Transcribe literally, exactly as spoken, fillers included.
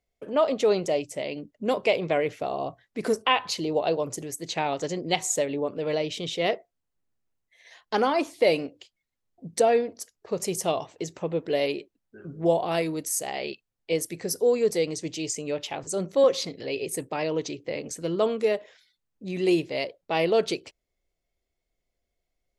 not enjoying dating, not getting very far, because actually what I wanted was the child. I didn't necessarily want the relationship. And I think don't put it off is probably what I would say, is because all you're doing is reducing your chances. Unfortunately, it's a biology thing. So the longer you leave it, biologically,